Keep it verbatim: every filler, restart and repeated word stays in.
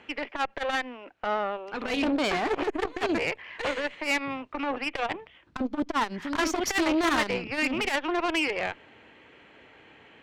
i d'estar pelant el... El raïm també, eh? També, el de fer, com heu dit abans? Embotant, fent de seccionant. Jo dic, mira, és una bona idea.